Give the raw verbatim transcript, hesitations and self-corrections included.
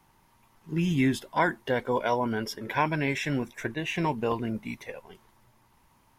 Lee used Art Deco elements in combination with traditional building detailing.